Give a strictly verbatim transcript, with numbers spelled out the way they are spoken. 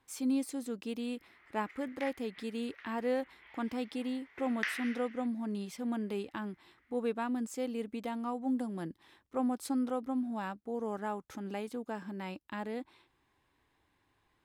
सिने सुजुगिरि, राफोद रायथाइगिरि आरो खन्थाइगिरि प्रम'द चन्द्र ब्रह्मनि सोमोन्दै आं बबेबा मोनसे लिरबिदांआव बुंदोंमोन, प्रम'द चन्द्र ब्रह्मआ बर' राव थुनलाइ जौगाहोनाय आरो